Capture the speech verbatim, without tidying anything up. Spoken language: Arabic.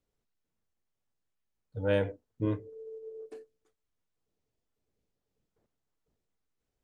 تمام. مم.